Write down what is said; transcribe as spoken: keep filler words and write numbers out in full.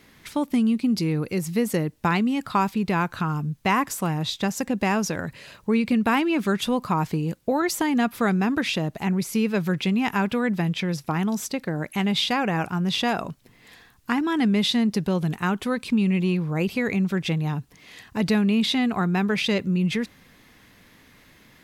Full thing you can do is visit buymeacoffee.com backslash Jessica Bowser, where you can buy me a virtual coffee or sign up for a membership and receive a Virginia Outdoor Adventures vinyl sticker and a shout out on the show. I'm on a mission to build an outdoor community right here in Virginia. A donation or membership means you're